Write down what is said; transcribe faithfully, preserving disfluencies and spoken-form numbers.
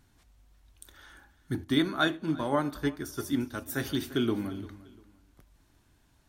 Mit dem alten Bauerntrick ist es ihm tatsächlich gelungen.